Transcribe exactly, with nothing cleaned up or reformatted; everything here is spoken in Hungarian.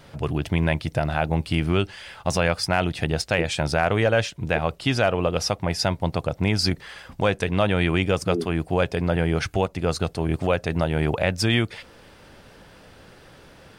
borult mindenki Ten Hagon kívül az Ajaxnál, úgyhogy ez teljesen zárójeles, de ha kizárólag a szakmai szempontokat nézzük, volt egy nagyon jó igazgatójuk, volt egy nagyon jó sportigazgatójuk, volt egy nagyon jó edzőjük.